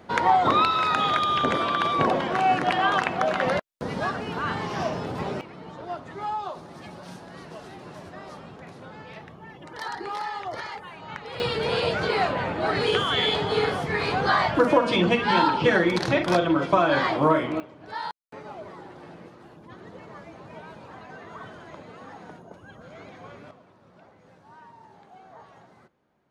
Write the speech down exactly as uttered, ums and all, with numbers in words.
Number fourteen, Hickey on the carry. Take line number five, right.